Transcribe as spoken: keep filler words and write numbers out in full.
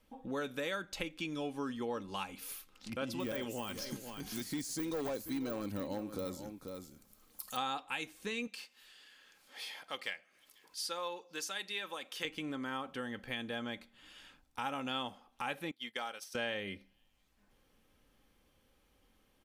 where they are taking over your life. That's what yes. they want. They want. She's single white female and her own cousin. Own cousin. Uh, I think. Okay, so this idea of like kicking them out during a pandemic, I don't know. I think you gotta say